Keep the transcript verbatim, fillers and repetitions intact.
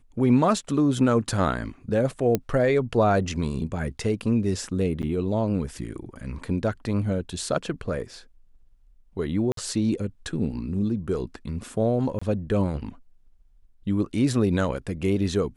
We must lose no time, therefore pray oblige me by taking this lady along with you, and conducting her to such a place, where you will see a tomb newly built in form of a dome. You will easily know it, the gate is open.